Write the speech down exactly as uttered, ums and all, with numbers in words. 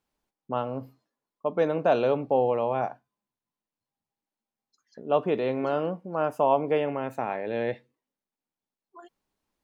มั้งเขาเป็นตั้งแต่เริ่มโปรแล้วอะเราผิดเองมั้งมาซ้อมแกยังมาสายเลย